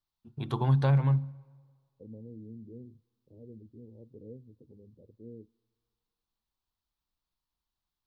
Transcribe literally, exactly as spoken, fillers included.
¿Y tú cómo estás, hermano? Hermano, bien, bien. Ah, pues muchísimas gracias por eso, por comentarte